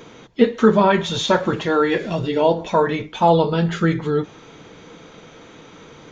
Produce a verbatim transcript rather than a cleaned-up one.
It provides the secretariat of the All-Party Parliamentary Group.